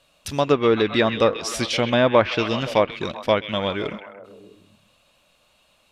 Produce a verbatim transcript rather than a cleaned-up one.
Tma da böyle bir anda sıçramaya başladığını fark, farkına varıyorum.